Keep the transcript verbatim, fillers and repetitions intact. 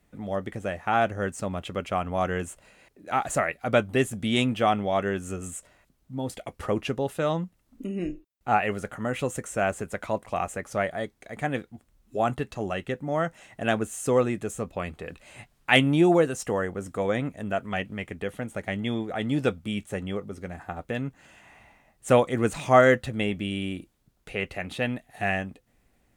more because I had heard so much about John Waters. Uh, sorry, about this being John Waters' most approachable film. Mm-hmm. Uh, it was a commercial success. It's a cult classic. So I, I, I kind of wanted to like it more, and I was sorely disappointed. I knew where the story was going, and that might make a difference. Like I knew, I knew the beats. I knew it was going to happen. So it was hard to maybe pay attention. And